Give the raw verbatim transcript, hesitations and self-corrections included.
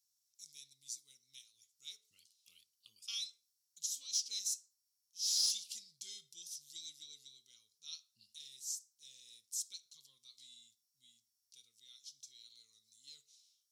and then the music went metally, right? Right, right. I'm with you. And I just want to stress, she can do both really, really, really well. That mm. uh, uh, Spit cover that we we did a reaction to earlier on in the year